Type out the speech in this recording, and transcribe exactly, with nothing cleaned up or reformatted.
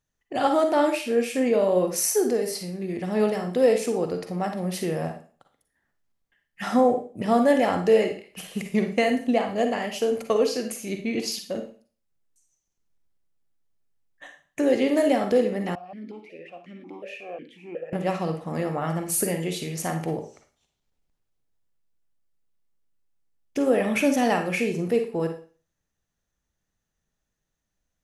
然后当时是有四对情侣，然后有两对是我的同班同学，然后然后那两对里面两个男生都是体育生，对，就是那两队里面两个男生都体育生，他们都是就是比较好的朋友嘛，然后他们四个人就一起去散步。对，然后剩下两个是已经被国